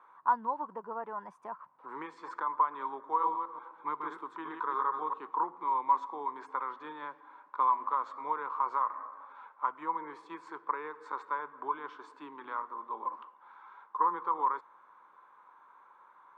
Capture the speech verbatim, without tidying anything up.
о новых договоренностях. Вместе с компанией «Лукойл» мы приступили к разработке крупного морского месторождения Каламкас море Хазар. Объем инвестиций в проект составит более шести миллиардов долларов. Кроме того,